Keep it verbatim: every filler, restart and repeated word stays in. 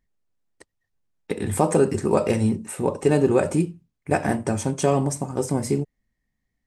الفترة دي الوق- يعني في وقتنا دلوقتي، لا انت عشان تشغل مصنع غزل ونسيج